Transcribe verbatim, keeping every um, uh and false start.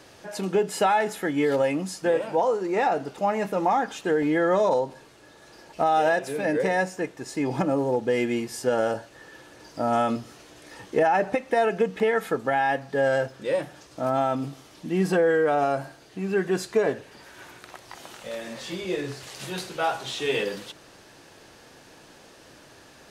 Some good size for yearlings. They're, yeah. Well, yeah, the twentieth of March, they're a year old. Uh, yeah, that's fantastic great. to see one of the little babies. Uh, um, yeah, I picked out a good pair for Brad. Uh, yeah. Um, these are uh, these are just good. And she is just about to shed.